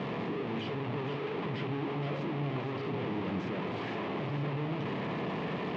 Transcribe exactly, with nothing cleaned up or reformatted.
sobre todo conseguir una, una mayor supervivencia. Aquí tenemos